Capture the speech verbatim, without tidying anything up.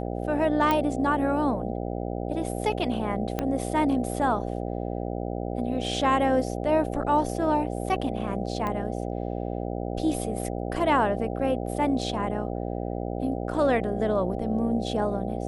for her light is not her own. It is second-hand from the sun himself, and her shadows therefore also are second-hand shadows, pieces cut out of the great sun shadow, and colored a little with the moon's yellowness.